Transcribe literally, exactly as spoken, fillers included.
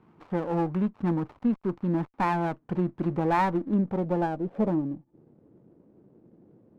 o ogljičnem odtisu, ki nastaja pri pridelavi in predelavi hrane.